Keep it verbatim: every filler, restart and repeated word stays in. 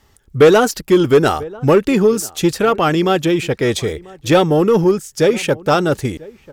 Ballast kill વિના, multihulls છીછરા પાણીમાં જઈ શકે છે, જ્યાં મોનોહુલ્સ જઈ શકતા નથી.